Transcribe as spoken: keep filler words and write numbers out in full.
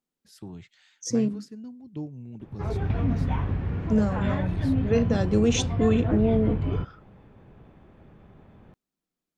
pessoas. Sim. Mas você não mudou o mundo pela sua cabeça. Não, não. Verdade. O, o, o,